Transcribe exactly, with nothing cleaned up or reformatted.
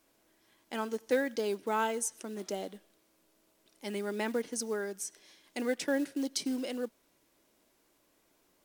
and on the third day rise from the dead." And they remembered his words and returned from the tomb and reported